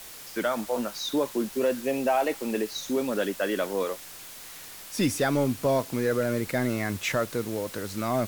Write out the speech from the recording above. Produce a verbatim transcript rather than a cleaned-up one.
costruirà un po' una sua cultura aziendale con delle sue modalità di lavoro. Sì, siamo un po', come direbbero gli americani, uncharted waters, no?